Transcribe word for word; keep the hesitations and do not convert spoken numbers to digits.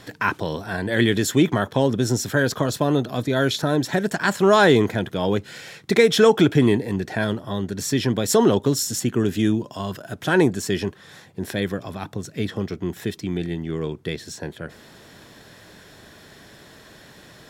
Apple. And earlier this week, Mark Paul, the business affairs correspondent of the Irish Times, headed to Athenry in County Galway to gauge local opinion in the town on the decision by some locals to seek a review of a planning decision in favour of Apple's eight hundred fifty million euro data centre.